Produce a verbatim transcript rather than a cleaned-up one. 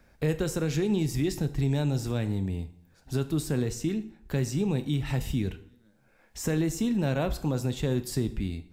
Это сражение известно тремя названиями – Зату-Салясиль, Казима и Хафир. Салясиль на арабском означают «цепи»,